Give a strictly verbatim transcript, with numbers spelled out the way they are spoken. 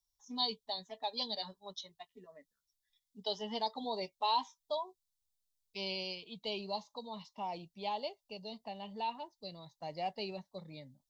máxima distancia que habían era como ochenta kilómetros. Entonces era como de Pasto, eh, y te ibas como hasta Ipiales, que es donde están las Lajas, bueno, hasta allá te ibas corriendo.